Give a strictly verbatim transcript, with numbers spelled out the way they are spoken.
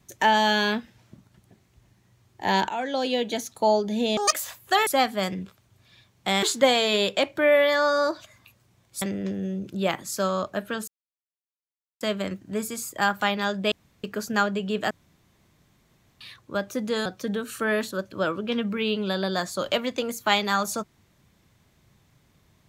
uh, uh, our lawyer just called him. thirty-seventh. Uh, Thursday, April, and yeah, so April seventh. This is a final day because now they give us what to do, what to do first, what what we're gonna bring, la la la. So everything is final. So